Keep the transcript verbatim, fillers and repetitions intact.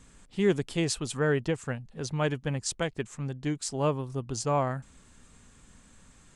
Here the case was very different, as might have been expected from the Duke's love of the bizarre.